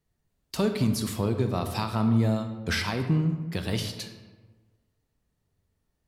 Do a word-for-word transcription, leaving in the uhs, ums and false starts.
Tolkien zufolge war Faramir bescheiden, gerecht